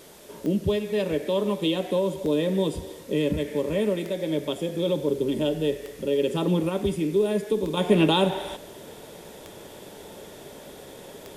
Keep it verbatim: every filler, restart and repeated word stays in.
Un puente de retorno que ya todos podemos eh, recorrer. Ahorita que me pasé tuve la oportunidad de regresar muy rápido y sin duda esto pues, va a generar